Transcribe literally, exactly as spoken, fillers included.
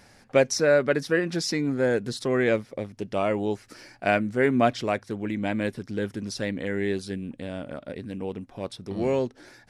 But uh, but it's very interesting, the, the story of, of the dire wolf, um, very much like the woolly mammoth. It lived in the same areas in uh, in the northern parts of the mm. world.